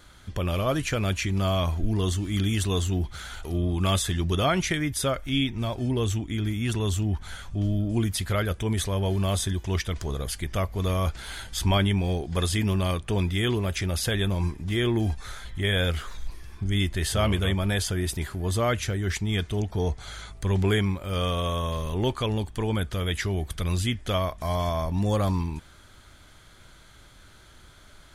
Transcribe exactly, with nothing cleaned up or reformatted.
Pana Radića, znači na ulazu ili izlazu u naselju Budančevica i na ulazu ili izlazu u ulici Kralja Tomislava u naselju Kloštar Podravski. Tako da smanjimo brzinu na tom dijelu, znači na seljenom dijelu, jer vidite sami da ima nesavjesnih vozača, još nije toliko problem e, lokalnog prometa, već ovog tranzita, a moram